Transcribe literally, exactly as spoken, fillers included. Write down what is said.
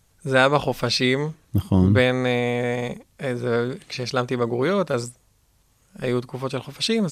זה היה בחופשים. נכון. בין, איזה, כשהשלמתי בגרויות, אז היו תקופות של חופשים,